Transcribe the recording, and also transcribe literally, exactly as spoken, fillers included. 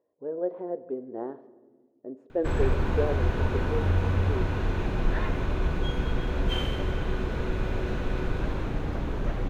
Well, it had been that, and Spencer's brother had been working too.